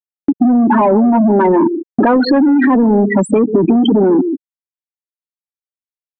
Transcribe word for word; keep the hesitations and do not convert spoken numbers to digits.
बुंथाय महमाया गावसोरनि हारिनि सासे दैदेनगिरिमोन।